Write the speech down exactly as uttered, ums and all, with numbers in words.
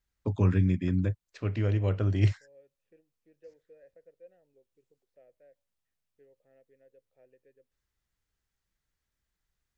वो cold drink नहीं दी इनने, छोटी वाली बोतल दी। और फिर फिर जब उसको ऐसा करते हैं ना हम लोग, फिर उसको गुस्सा आता है, फिर वो खाना पीना जब खा लेते हैं, जब